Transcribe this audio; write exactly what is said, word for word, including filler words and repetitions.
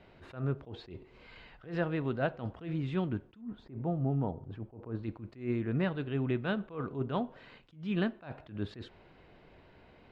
fameux procès. Réservez vos dates en prévision de tous ces bons moments. Je vous propose d'écouter le maire de Gréoux-les-Bains, Paul Audan, qui dit l'impact de ces